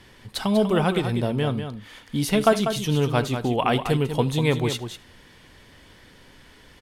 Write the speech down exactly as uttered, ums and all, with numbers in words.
창업을 하게 된다면 이 세 가지 기준을 가지고 아이템을 검증해 보시